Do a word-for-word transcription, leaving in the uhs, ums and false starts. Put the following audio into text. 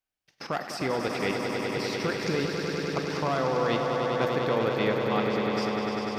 Praxeology is strictly a priori methodology of minds.